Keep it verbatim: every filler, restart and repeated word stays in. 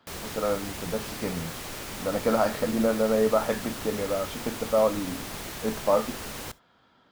مثلا في درس كيمياء، ده انا كده هيخلينا ان انا ايه بحب الكيمياء بقى، اشوف التفاعل ايه تفاعل